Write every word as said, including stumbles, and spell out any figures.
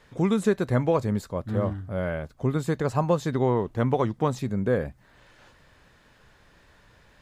골든스테이트 덴버가 재밌을 것 같아요. 음. 네, 골든스테이트가 삼 번 시드고 덴버가 육 번 시드인데